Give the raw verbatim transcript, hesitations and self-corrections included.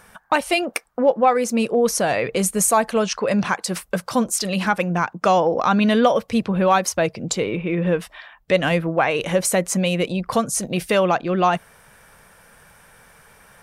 I think what worries me also is the psychological impact of, of constantly having that goal. I mean, a lot of people who I've spoken to who have been overweight have said to me that you constantly feel like your life